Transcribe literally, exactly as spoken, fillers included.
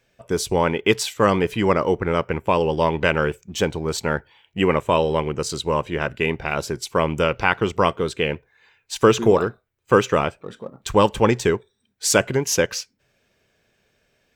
this one. It's from, if you want to open it up and follow along, Ben, or if, gentle listener, you want to follow along with us as well if you have Game Pass. It's from the Packers-Broncos game. It's first quarter, first drive, first quarter, twelve twenty-two, second and six.